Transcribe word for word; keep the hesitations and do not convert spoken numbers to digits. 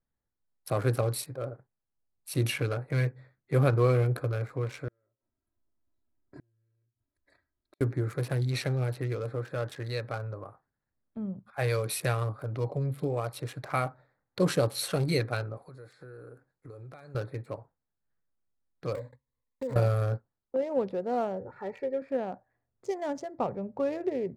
早睡早起的鸡翅的，因为有很多人可能说是就比如说像医生啊，其实有的时候是要值夜班的嘛。嗯。还有像很多工作啊，其实它都是要上夜班的，或者是轮班的这种。对，是的，呃，所以我觉得还是就是尽量先保证规律